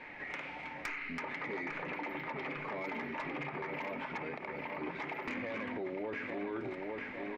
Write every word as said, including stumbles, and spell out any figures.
In this case, with the caution to oscillate like this. Mechanical washboard, washboard.